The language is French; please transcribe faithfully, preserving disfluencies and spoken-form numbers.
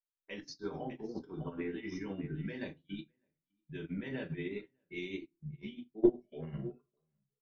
Elle se rencontre dans les régions de Melaky, de Menabe et d'Ihauombe.